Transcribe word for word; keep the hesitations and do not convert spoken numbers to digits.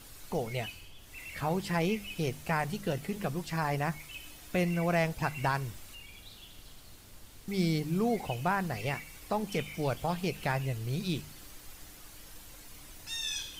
โกะเนี่ยเขาใช้เหตุการณ์ที่เกิดขึ้นกับลูกชายนะเป็นแรงผลักดันมีลูกของบ้านไหนอ่ะต้องเจ็บปวดเพราะเหตุการณ์อย่างนี้อีก